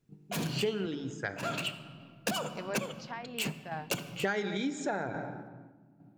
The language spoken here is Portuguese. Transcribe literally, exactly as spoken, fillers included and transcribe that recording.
Shenlissa. Eu vou de Chailissa. Chailissa?